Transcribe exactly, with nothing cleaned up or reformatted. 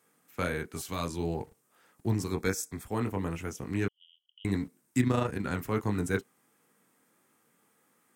Weil das war so, unsere besten Freunde von meiner Schwester und mir gingen immer in einem vollkommenen Selbst